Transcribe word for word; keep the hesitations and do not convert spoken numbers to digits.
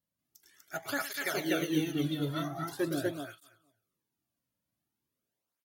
Après sa carrière, il est devenu entraîneur.